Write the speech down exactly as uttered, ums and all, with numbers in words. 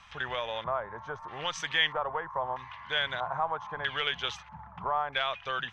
pretty well all night. It's just once the game got away from them, then how much can they really just grind out thirty,